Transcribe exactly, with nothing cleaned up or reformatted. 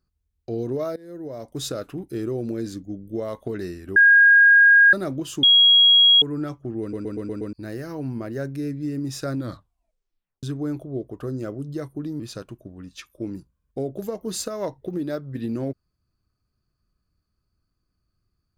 Olwaleero lwakusatu era omwezi guggwaako leero. Omusana gusuula olunaku lwonna naye awo mu malya g'ebyemisana obuzzi bw'enkuba okutonnya bujja kulinnya bisatu ku buli kikumi. Okuva ku ssaawa kkumi na bbiri